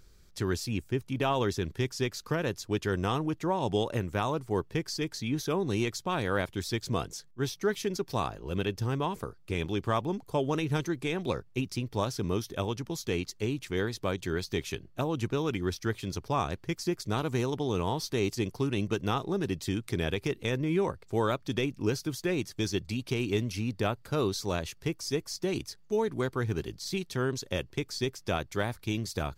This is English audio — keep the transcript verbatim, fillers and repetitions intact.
To receive fifty dollars in Pick six credits, which are non-withdrawable and valid for Pick six use only, expire after six months. Restrictions apply. Limited time offer. Gambling problem? Call one eight hundred gambler. eighteen plus in most eligible states. Age varies by jurisdiction. Eligibility restrictions apply. Pick six not available in all states, including but not limited to Connecticut and New York. For up-to-date list of states, visit dkng.co slash pick six states. Void where prohibited. See terms at pick six dot draftkings dot